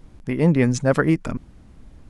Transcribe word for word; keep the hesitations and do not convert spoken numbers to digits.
The Indians never eat them.